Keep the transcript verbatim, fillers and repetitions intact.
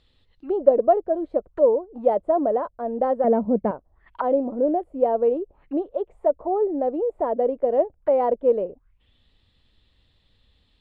मी गडबड करू शकतो याचा मला अंदाज आला होता आणि म्हणूनच यावेळी मी एक सखोल नवीन सादरीकरण तयार केले.